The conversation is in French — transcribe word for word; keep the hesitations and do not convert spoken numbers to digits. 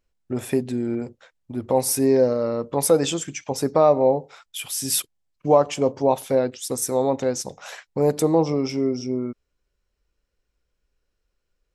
Le fait de, de penser, euh, penser à des choses que tu pensais pas avant, sur ces sur toi que tu vas pouvoir faire et tout ça, c'est vraiment intéressant. Honnêtement, je, je, je,